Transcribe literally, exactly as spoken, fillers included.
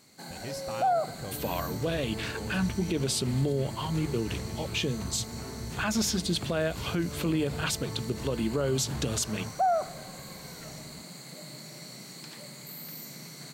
far away, and will give us some more army building options. As a Sisters player, hopefully an aspect of the Bloody Rose does make